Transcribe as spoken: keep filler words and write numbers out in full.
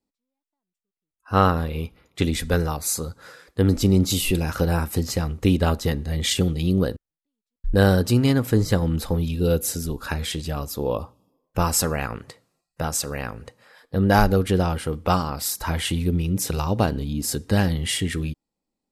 嗨，这里是笨老师。那么今天继续来和大家分享地道简单实用的英文。那今天的分享我们从一个词组开始，叫做 boss around boss around。 那么大家都知道说 boss 它是一个名词，老板的意思，但是注意